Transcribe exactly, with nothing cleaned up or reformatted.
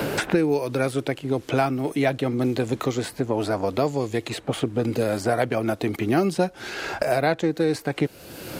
Z tyłu od razu takiego planu, jak ją będę wykorzystywał zawodowo, w jaki sposób będę zarabiał na tym pieniądze. Raczej to jest takie